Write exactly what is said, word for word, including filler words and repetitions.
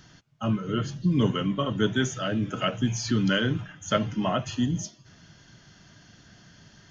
Am elften November wird es einen traditionellen Sankt Martins